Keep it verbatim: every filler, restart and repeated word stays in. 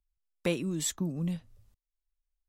Bagudskuende.